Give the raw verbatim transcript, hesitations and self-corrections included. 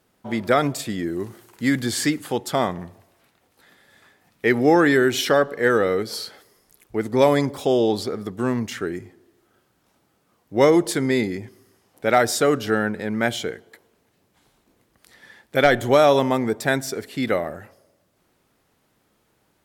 be done to you, you deceitful tongue. A warrior's sharp arrows with glowing coals of the broom tree. Woe to me that I sojourn in Meshech, that I dwell among the tents of Kedar.